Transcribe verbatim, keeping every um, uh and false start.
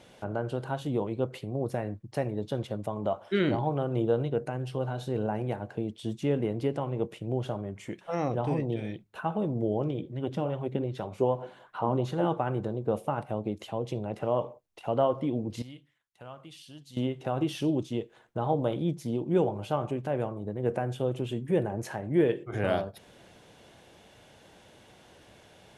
单车它是有一个屏幕在在你的正前方的，嗯，然后呢，你的那个单车它是蓝牙可以直接连接到那个屏幕上面去，嗯，然后你对它会模拟，那个教练会跟你讲说，好，你现在要把你的那个发条给调紧来，调到调到第五级。调到第十级，调到第十五级，然后每一级越往上，就代表你的那个单车就是越难踩，越呃